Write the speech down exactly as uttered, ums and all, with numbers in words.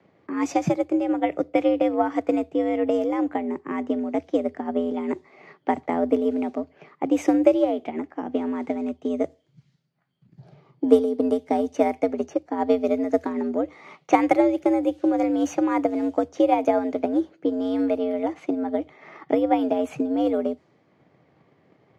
ആശാശരത്തിന്റെ മകൾ ഉത്തരയുടെ വിവാഹത്തിനെത്തിയവരുടെ എല്ലാം കണ്ണ് ആദ്യം മുടക്കിയത് കാവ്യയിലാണ്. ഭർത്താവ് ദിലീപിനൊപ്പം അതിസുന്ദരിയായിട്ടാണ് കാവ്യ മാധവൻ എത്തിയത്. ദിലീപിന്റെ കൈ ചേർത്ത് പിടിച്ച് കാവ്യ വരുന്നത് കാണുമ്പോൾ ചന്ദ്രനുദിക്കുന്ന ദിക്ക് മുതൽ മീശമാധവനും കൊച്ചി രാജാവും തുടങ്ങി പിന്നെയും വരെയുള്ള സിനിമകൾ റീവൈൻഡായി സിനിമയിലൂടെ